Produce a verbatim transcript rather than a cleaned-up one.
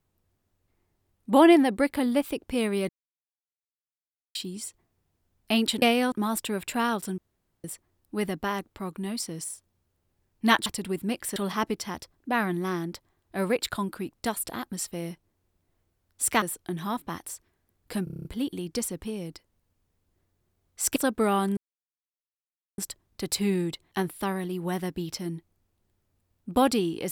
Born in the Briccolithic period, ancient Gael, master of trowels and with a bad prognosis. Natured with mixed habitat, barren land, a rich concrete dust atmosphere. Scatters and halfbats completely disappeared. Skills are bronzed, tattooed, and thoroughly weather-beaten. Body is